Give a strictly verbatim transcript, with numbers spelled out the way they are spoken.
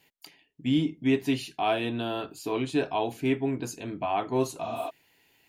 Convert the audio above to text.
Wie wird sich eine solche Aufhebung des Embargos auf